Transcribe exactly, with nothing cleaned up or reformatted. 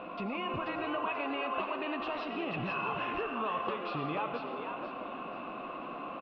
And then put it in the wagon and throw it in the trash again. Nah, this is all fiction, y'all.